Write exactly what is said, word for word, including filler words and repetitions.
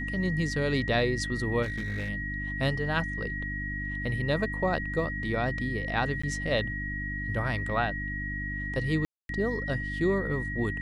Ken in his early days was a working man and an athlete, and he never quite got the idea out of his head, and I am glad, that he was still a hewer of wood